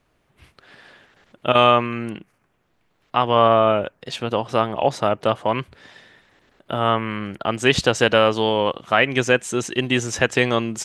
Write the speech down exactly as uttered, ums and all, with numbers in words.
Ähm, aber ich würde auch sagen, außerhalb davon, ähm, an sich, dass er da so reingesetzt ist in dieses Setting und